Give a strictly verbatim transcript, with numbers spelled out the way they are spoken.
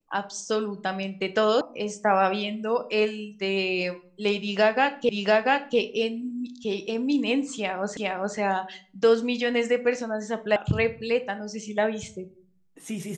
Absolutamente todo. Estaba viendo el de Lady Gaga, que Lady Gaga, que, en, que eminencia, o sea, o sea, dos millones de personas esa playa repleta, no sé si la viste. Sí, sí,